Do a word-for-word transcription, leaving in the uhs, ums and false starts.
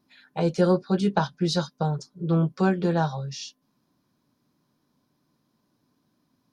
a été reproduit par plusieurs peintres, dont Paul Delaroche.